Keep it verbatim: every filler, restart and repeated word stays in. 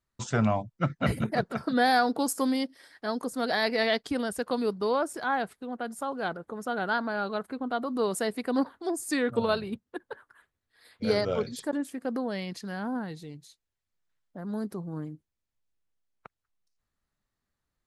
Você não. É, to- né, é um costume, é um costume, é, é aquilo, né? Você come o doce, ah, eu fiquei com vontade de salgada, come salgada, ah, mas agora eu fiquei com vontade do doce, aí fica num, num círculo É, ali. E é por isso verdade. que a gente fica doente, né? Ai, gente, é muito ruim.